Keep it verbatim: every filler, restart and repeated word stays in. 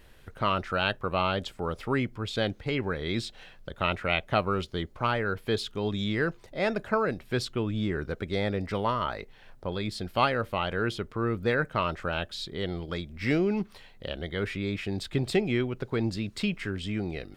The contract provides for a three percent pay raise. The contract covers the prior fiscal year and the current fiscal year that began in July. Police and firefighters approved their contracts in late June, and negotiations continue with the Quincy Teachers Union.